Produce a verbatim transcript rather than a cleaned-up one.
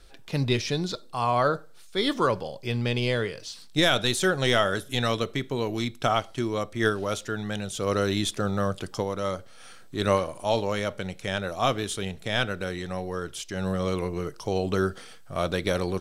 conditions are favorable in many areas. Yeah, they certainly are. You know, the people that we've talked to up here, western Minnesota, eastern North Dakota, you know, all the way up into Canada. Obviously in Canada, you know, where it's generally a little bit colder, uh, they got a little